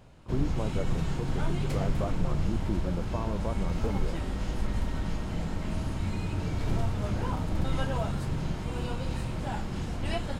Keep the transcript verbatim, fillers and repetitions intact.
Please like us and click the subscribe button on YouTube and the follow button on Vimeo.